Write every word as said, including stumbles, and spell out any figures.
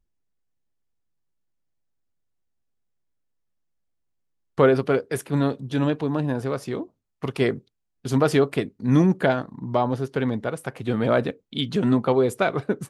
Por eso, pero es que uno, yo no me puedo imaginar ese vacío, porque es un vacío que nunca vamos a experimentar hasta que yo me vaya y yo nunca voy a estar.